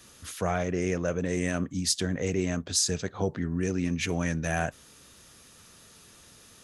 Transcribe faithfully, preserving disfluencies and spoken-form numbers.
Friday, eleven a.m. Eastern, eight a.m. Pacific. Hope you're really enjoying that.